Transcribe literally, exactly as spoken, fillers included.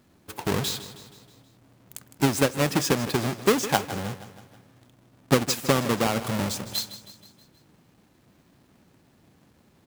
of course, is that anti-Semitism is happening, but it's from the radical Muslims.